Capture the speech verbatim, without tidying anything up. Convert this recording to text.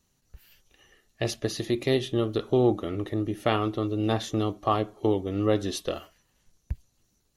A specification of the organ can be found on the National Pipe Organ Register.